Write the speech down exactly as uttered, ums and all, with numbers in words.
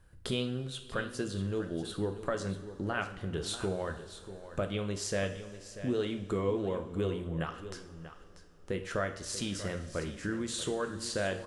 Kings, princes, and nobles who were present laughed him to scorn, but he only said, "Will you go or will you not?" They tried to seize him, but he drew his sword and said,